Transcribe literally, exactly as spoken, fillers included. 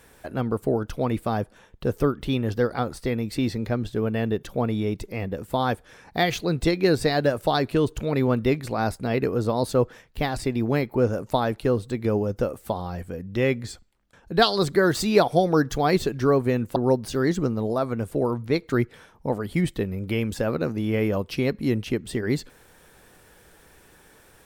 At number four, twenty-five to thirteen, as their outstanding season comes to an end at twenty-eight and five. Ashlyn Tigges had five kills, twenty-one digs last night. It was also Cassidy Wink with five kills to go with five digs. Dallas Garcia homered twice, drove in for the World Series with an eleven to four victory over Houston in Game seven of the A L Championship Series.